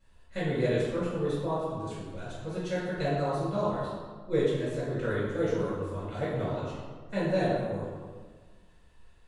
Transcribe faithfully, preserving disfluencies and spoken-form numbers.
Henrietta's personal response to this request was a check for ten thousand dollars, which the Secretary and Treasurer of the fund I acknowledged, and then, of course,